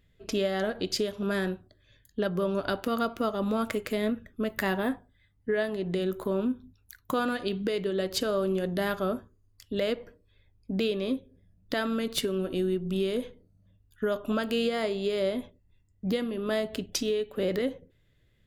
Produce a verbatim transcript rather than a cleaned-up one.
Tyero i cik man labongo apokapoka mo keken me kaka rangi del kom kono i bedo laco nyo dako leb dini tam me cungo i wi biye rok ma gia iye jami ma kitye kwede.